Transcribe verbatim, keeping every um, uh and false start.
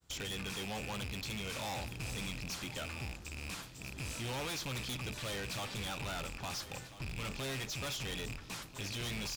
that they won't want to continue at all, then you can speak up. You always want to keep the player talking out loud if possible. When a player gets frustrated, is doing this